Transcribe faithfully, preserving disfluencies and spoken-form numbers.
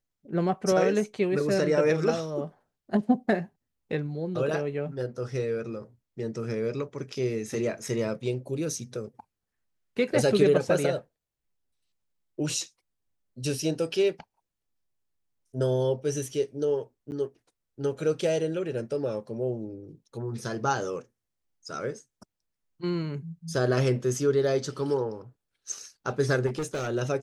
Lo más probable es ¿sabes? que Me hubiesen gustaría verlo. repoblado el mundo, creo Ahora yo. me antojé de verlo. Me antojé de verlo porque sería, sería bien curiosito. ¿Qué O crees sea, tú ¿qué que hubiera pasaría? pasado? Ush, yo siento que no, pues es que no, no, no creo que a Eren lo hubieran tomado como un, como un salvador, ¿sabes? Mm, O sea, la gente sí hubiera dicho como, a pesar de que estaba la